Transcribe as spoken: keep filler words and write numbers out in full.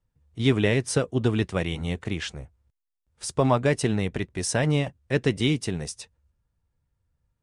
является удовлетворение Кришны. Вспомогательные предписания – это деятельность,